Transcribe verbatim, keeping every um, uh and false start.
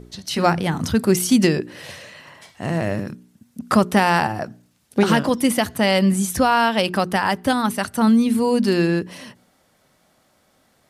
Tu vois, il y a un truc aussi de... Euh, quand t'as oui, raconté non. certaines histoires et quand t'as atteint un certain niveau de...